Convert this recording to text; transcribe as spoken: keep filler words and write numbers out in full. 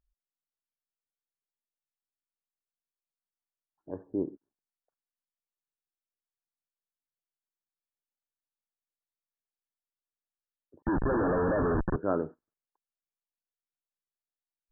Eh sì. Sì, poi mi ha lavorato nel sociale.